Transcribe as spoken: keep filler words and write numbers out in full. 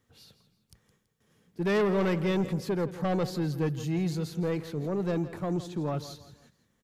Today we're going to again consider promises that Jesus makes, and one of them comes to us